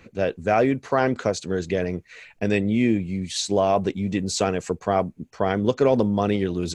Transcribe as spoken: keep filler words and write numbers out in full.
that valued Prime customer is getting, and then you, you slob that you didn't sign up for Prime. Look at all the money you're losing